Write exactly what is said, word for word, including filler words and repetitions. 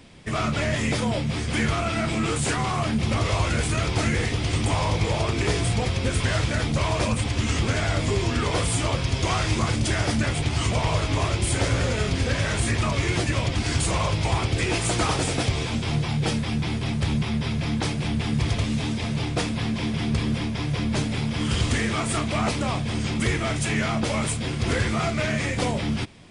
¡Viva México! ¡Viva la revolución! ¡Ladrones del P R I! ¡Comunismo! ¡Despierten todos! ¡Revolución! ¡Con machetes! ¡Órmanse! ¡Ejército indio! ¡Zapatistas! ¡Viva Zapata! ¡Viva Chiapas! ¡Viva México!